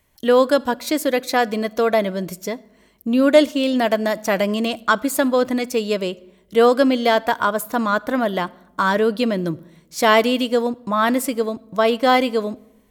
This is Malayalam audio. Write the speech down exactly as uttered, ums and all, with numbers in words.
ലോക ഭക്ഷ്യസുരക്ഷാ ദിനത്തോടനുബന്ധിച്ച് ന്യൂഡൽഹിയിൽ നടന്ന ചടങ്ങിനെ അഭിസംബോധന ചെയ്യവെ രോഗമില്ലാത്ത അവസ്ഥ മാത്രമല്ല ആരോഗ്യമെന്നും ശാരീരികവും മാനസികവും വൈകാരികവും